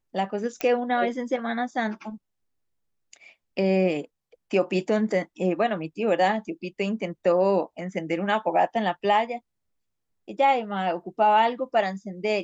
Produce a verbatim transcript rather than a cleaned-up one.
La cosa es que una vez en Semana Santa, eh, tío Pito, ente- eh, bueno, mi tío, ¿verdad? Tío Pito intentó encender una fogata en la playa. Ella ocupaba algo para encender